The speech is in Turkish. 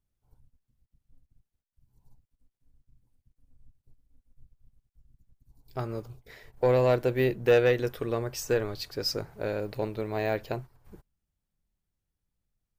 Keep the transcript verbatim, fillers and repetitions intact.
Anladım. Oralarda bir deveyle turlamak isterim açıkçası. Ee, dondurma yerken.